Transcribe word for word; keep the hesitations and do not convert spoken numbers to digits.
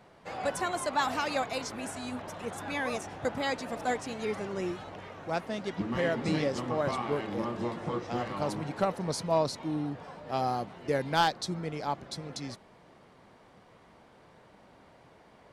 But tell us about how your H B C U experience prepared you for thirteen years in the league. Well, I think it prepared me as far as work ethic, uh, because when you come from a small school, uh, there are not too many opportunities.